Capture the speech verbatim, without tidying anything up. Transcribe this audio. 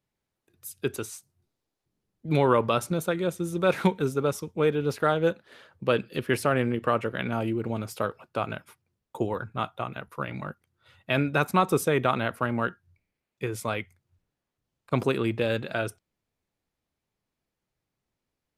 It's it's a s more robustness, I guess, is the better is the best way to describe it, but if you're starting a new project right now, you would wanna start with .NET Core, not .NET Framework, and that's not to say .NET Framework is, like, completely dead as